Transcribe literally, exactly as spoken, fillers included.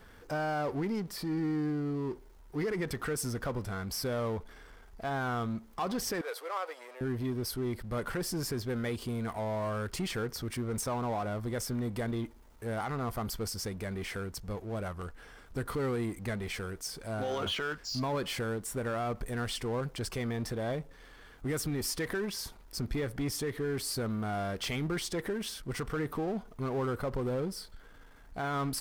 Uh, we need to, we got to get to Chris's a couple times. So um, I'll just say this. We don't have a unit review this week, but Chris's has been making our t-shirts, which we've been selling a lot of. We got some new Gundy, uh, I don't know if I'm supposed to say Gundy shirts, but whatever. They're clearly Gundy shirts. Uh, mullet shirts. Mullet shirts that are up in our store. Just came in today. We got some new stickers, some P F B stickers, some uh, chamber stickers, which are pretty cool. I'm going to order a couple of those. Um,